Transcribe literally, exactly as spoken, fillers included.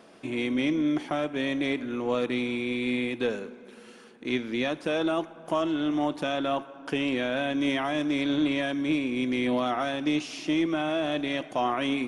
من حبل الوريد إذ يتلقى المتلقيان عن اليمين وعن الشمال قعيد